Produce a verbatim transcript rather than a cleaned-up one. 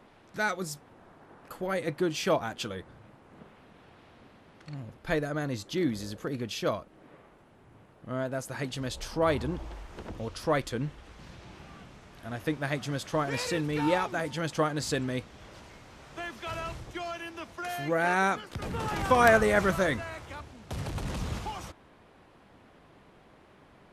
That was quite a good shot, actually. Oh, pay that man his dues is a pretty good shot. Alright, that's the H M S Trident. Or Triton. And I think the H M S Triton has seen me. Yeah, the H M S Triton has seen me. They've got outjoined in the fray. Crap. Fire the everything.